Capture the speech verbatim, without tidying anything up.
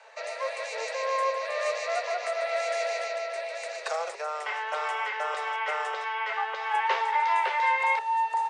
Cardigan.